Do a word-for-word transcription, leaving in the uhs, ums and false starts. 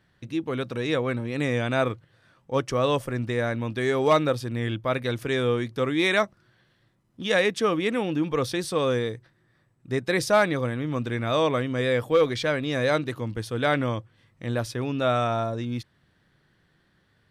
El equipo el otro día, bueno, viene de ganar ocho a dos frente al Montevideo Wanderers en el Parque Alfredo Víctor Viera. Y ha hecho, viene un, de un proceso de, de tres años con el mismo entrenador, la misma idea de juego que ya venía de antes con Pesolano en la segunda división.